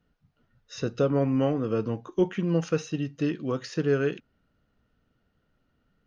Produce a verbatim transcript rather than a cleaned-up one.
Cet amendement ne va donc aucunement faciliter ou accélérer